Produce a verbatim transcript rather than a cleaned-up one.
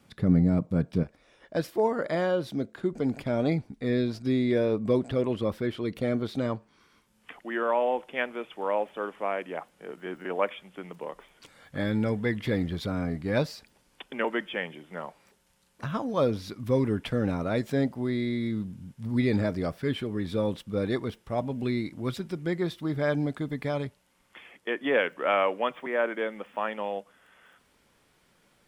coming up. But uh, as far as Macoupin County, is the uh, vote totals officially canvassed now? We are all canvassed. We're all certified. Yeah, the, the election's in the books. And no big changes, I guess? No big changes, no. How was voter turnout? I think we we didn't have the official results, but it was probably, was it the biggest we've had in Macoupin County? It, yeah, uh, once we added in the final